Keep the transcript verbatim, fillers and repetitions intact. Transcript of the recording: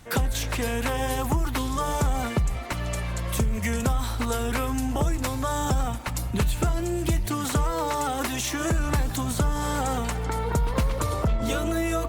Kaç kere vurdular tüm günahlarım boynuna. Lütfen git uzağa, düşürme tuzağa. Yanıyor